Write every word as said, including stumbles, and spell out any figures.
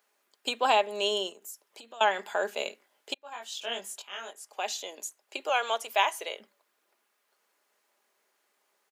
People have needs. People are imperfect. People have strengths, talents, questions. People are multifaceted.